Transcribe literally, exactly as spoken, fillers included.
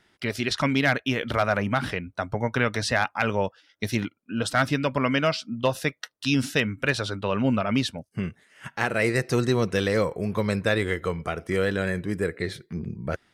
Quiero decir, es combinar radar a imagen. Tampoco creo que sea algo... Es decir, lo están haciendo por lo menos doce, quince empresas en todo el mundo ahora mismo. Hmm. A raíz de esto último te leo un comentario que compartió Elon en Twitter que es